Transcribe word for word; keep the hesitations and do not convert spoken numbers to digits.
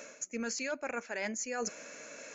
estimació per referència als